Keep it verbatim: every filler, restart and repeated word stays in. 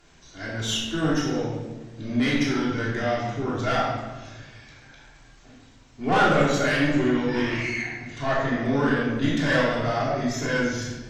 and a spiritual nature that God pours out. One of those things we will be talking more in detail about, he says,